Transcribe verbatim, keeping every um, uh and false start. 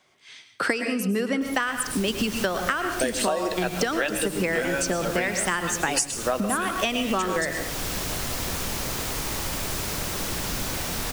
Cravings move in fast, make you feel out of control, and don't disappear until they're satisfied. Not any longer.